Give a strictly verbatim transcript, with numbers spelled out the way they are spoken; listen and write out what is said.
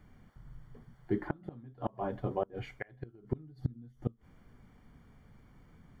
Bekannter Mitarbeiter war der spätere Bundesminister